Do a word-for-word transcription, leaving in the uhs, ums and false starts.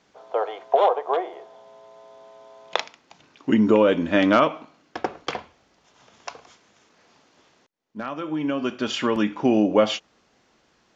thirty-four degrees. We can go ahead and hang up. Now that we know that this really cool West